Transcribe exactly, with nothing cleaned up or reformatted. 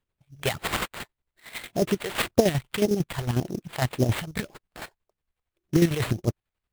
Ja. Ett litet spöke med talang för att lösa brott. Du lyssnar på